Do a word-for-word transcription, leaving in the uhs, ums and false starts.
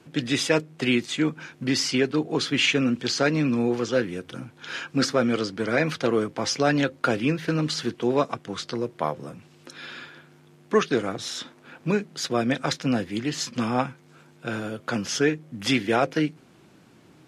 пятьдесят третью беседу о Священном Писании Нового Завета. Мы с вами разбираем второе послание к Коринфянам святого апостола Павла. В прошлый раз мы с вами остановились на э, конце девятой